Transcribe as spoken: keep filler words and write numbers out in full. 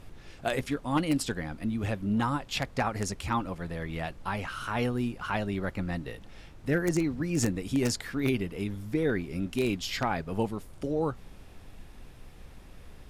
Uh, if you're on Instagram and you have not checked out his account over there yet, I highly, highly recommend it. There is a reason that he has created a very engaged tribe of over four